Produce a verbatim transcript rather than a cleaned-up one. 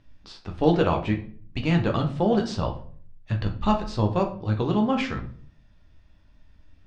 The folded object began to unfold itself and to puff itself up like a little mushroom.